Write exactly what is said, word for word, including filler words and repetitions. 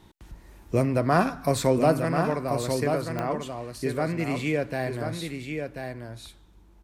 L'endemà, els soldats van abordar les seves naus i es van dirigir a Atenes.